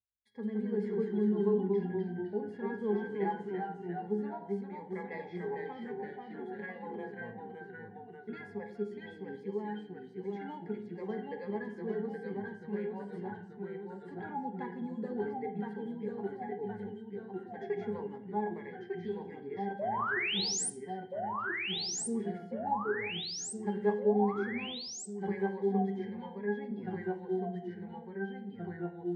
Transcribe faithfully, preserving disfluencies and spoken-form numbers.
Становилось хоть немного лучше, он сразу оживлялся, вызывал к себе управляющего фабрикой и устраивал разбор. Лез во все семейные дела и начинал критиковать договора своего договора своего отца, которому так и не удалось добиться успеха в торговле. Подшучивал над Барбарой, подшучивал ее не решал. Хуже всего было, когда он начинал, по его собственному выражению, по его собственному выражению,